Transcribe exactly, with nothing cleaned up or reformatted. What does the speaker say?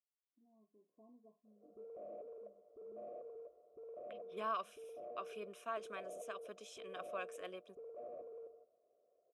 Genau, so kleine Sachen Ja, auf auf jeden Fall. Ich meine, das ist ja auch für dich 'n Erfolgserlebnis